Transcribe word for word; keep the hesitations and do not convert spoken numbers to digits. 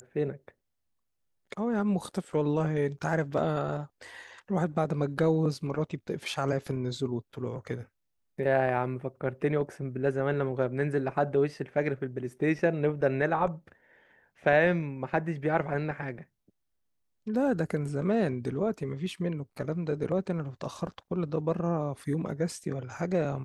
فينك؟ اه يا عم مختفي والله، انت عارف بقى. الواحد بعد ما اتجوز مراتي بتقفش عليا في النزول والطلوع كده. يا يا عم فكرتني، اقسم بالله زمان لما كنا بننزل لحد وش الفجر في البلاي ستيشن نفضل نلعب. فاهم؟ محدش بيعرف عننا حاجه. لا ده كان زمان، دلوقتي مفيش منه الكلام ده. دلوقتي انا لو اتأخرت كل ده بره في يوم اجازتي ولا حاجة